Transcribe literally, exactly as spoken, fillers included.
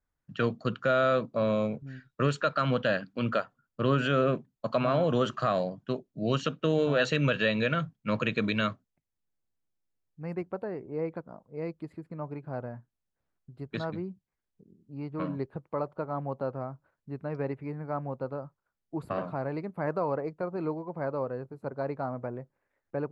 जो खुद का अ, हम्म। रोज का काम होता है उनका, रोज अ, कमाओ हाँ। रोज खाओ, तो वो सब तो हाँ। ऐसे ही मर जाएंगे ना नौकरी के बिना। नहीं देख, पता है एआई का काम, एआई किस किस की नौकरी खा रहा है? जितना किसकी? भी ये जो हाँ लिखत पढ़त का काम होता था, जितना भी वेरिफिकेशन का काम होता था, उसमें हाँ खा रहा है। लेकिन फायदा हो रहा है, एक तरह से लोगों को फायदा हो रहा है। जैसे सरकारी काम है, पहले पहले